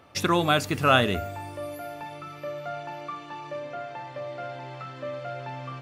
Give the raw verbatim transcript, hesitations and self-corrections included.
Strom als Getreide.